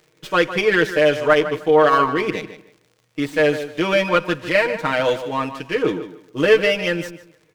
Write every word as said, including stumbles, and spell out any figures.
Just like Peter says right before our reading. He says, doing what the Gentiles want to do, living in